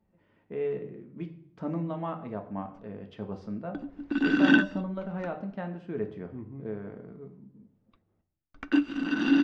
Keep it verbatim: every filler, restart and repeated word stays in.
Eee, bir tanımlama yapma, eee, çabasında. Esasen tanımları hayatın kendisi üretiyor. Hı hı. Eee